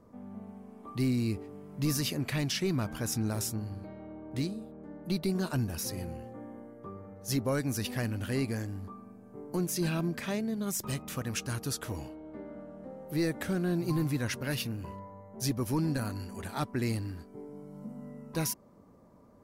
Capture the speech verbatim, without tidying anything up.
Die, die sich in kein Schema pressen lassen. Die, die Dinge anders sehen. Sie beugen sich keinen Regeln und sie haben keinen Respekt vor dem Status quo. Wir können ihnen widersprechen, sie bewundern oder ablehnen. Das